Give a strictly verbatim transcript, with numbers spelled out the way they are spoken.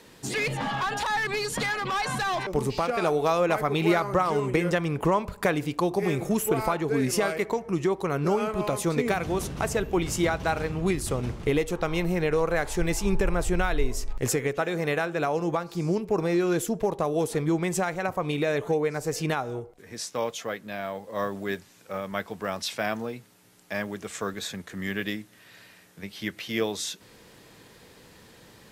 Por su parte, el abogado de la familia Brown, Benjamin Crump, calificó como injusto el fallo judicial que concluyó con la no imputación de cargos hacia el policía Darren Wilson. El hecho también generó reacciones internacionales. El secretario general de la ONU, Ban Ki-moon, por medio de su portavoz, envió un mensaje a la familia del joven asesinado. His thoughts right now are with uh, Michael Brown's family and with the Ferguson community. I think he appeals